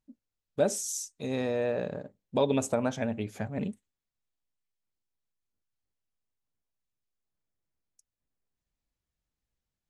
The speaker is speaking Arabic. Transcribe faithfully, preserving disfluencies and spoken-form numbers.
بس آه برضه ما استغناش عن الريف، فاهماني؟